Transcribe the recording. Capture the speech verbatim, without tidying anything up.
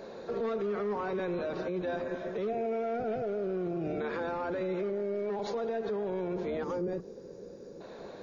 يطلع على الأفئدة إنها عليهم مؤصدة في عمد